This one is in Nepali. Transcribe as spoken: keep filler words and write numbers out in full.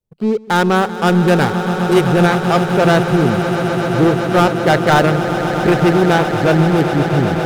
कि आमा अञ्जना एकजना अप्सरा थिइन् जो श्रापका कारण पृथ्वीमा जन्मिएकी थिइन्।